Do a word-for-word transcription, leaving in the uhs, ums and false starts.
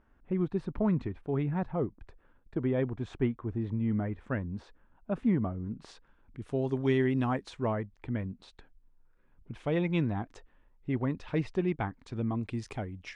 He was disappointed, for he had hoped to be able to speak with his new-made friends a few moments before the weary night's ride commenced. But failing in that, he went hastily back to the monkey's cage.